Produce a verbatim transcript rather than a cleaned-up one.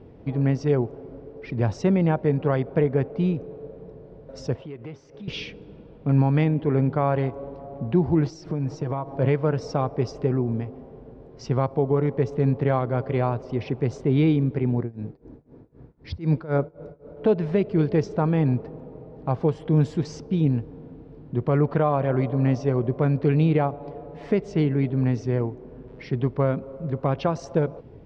lui Dumnezeu și de asemenea pentru a-i pregăti să fie deschiși în momentul în care Duhul Sfânt se va revărsa peste lume, se va pogorî peste întreaga creație și peste ei în primul rând. Știm că tot Vechiul Testament a fost un suspin după lucrarea lui Dumnezeu, după întâlnirea feței lui Dumnezeu și după, după această